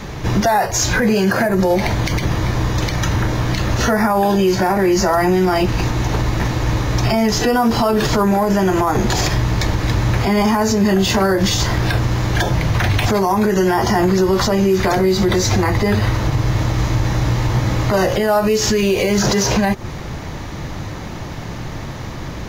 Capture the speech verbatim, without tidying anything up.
that's pretty incredible for how old these batteries are. I mean, like, and it's been unplugged for more than a month, and it hasn't been charged for longer than that time because it looks like these batteries were disconnected. But it obviously is disconnected.